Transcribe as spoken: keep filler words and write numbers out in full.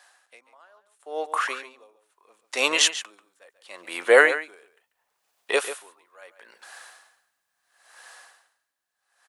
A mild full cream loaf of Danish blue that can be very good if fully ripened.